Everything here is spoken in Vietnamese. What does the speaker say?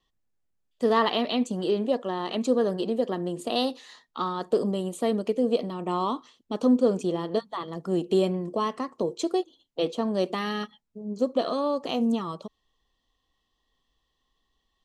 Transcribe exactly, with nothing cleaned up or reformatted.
Thực ra là em em chỉ nghĩ đến việc là em chưa bao giờ nghĩ đến việc là mình sẽ, ờ, tự mình xây một cái thư viện nào đó, mà thông thường chỉ là đơn giản là gửi tiền qua các tổ chức ấy, để cho người ta, ừm, giúp đỡ các em nhỏ thôi.